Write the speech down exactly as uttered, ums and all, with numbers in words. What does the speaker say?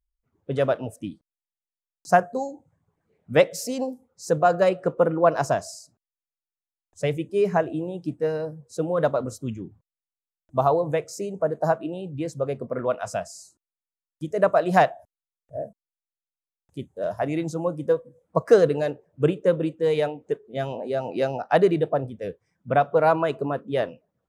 pejabat mufti. Satu, vaksin sebagai keperluan asas. Saya fikir hal ini kita semua dapat bersetuju bahawa vaksin pada tahap ini dia sebagai keperluan asas. Kita dapat lihat, kita hadirin semua kita peka dengan berita-berita yang yang yang yang ada di depan kita. Berapa ramai kematian